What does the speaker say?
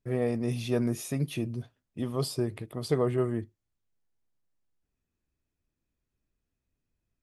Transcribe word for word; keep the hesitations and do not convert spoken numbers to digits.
vem a energia nesse sentido. E você, o que é que você gosta de ouvir?